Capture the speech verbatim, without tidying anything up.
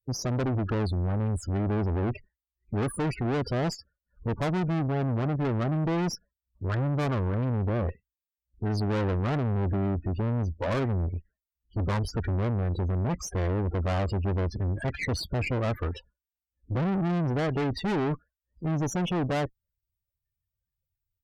as somebody who goes running three days a week, your first real test will probably be when one of your running days lands on a rainy day. This is where the running movie begins bargaining. He bumps the commitment to the next day with a vow to give it an extra special effort. Then it means that day two is essentially back